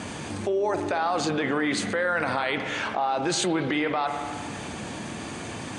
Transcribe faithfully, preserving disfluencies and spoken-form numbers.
four thousand degrees Fahrenheit. Uh, this would be about